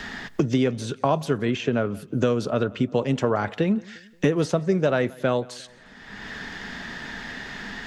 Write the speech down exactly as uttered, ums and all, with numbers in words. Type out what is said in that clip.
the obs- observation of those other people interacting, it was something that I felt